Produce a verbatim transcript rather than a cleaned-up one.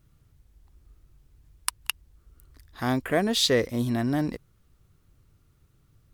Hankra no hyɛ ahinanan